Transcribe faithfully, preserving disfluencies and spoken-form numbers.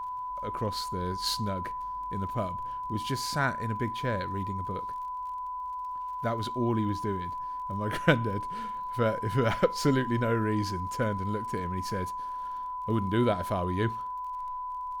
across the snug in the pub was just sat in a big chair reading a book. That was all he was doing. And my granddad, for, for absolutely no reason, turned and looked at him and he said, "I wouldn't do that if I were you."